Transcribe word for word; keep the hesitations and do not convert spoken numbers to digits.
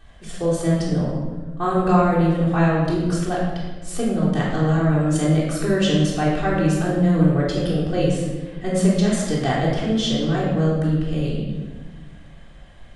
Faithful sentinel, on guard even while Duke slept, signaled that alarums and excursions by parties unknown were taking place, and suggested that attention might well be paid.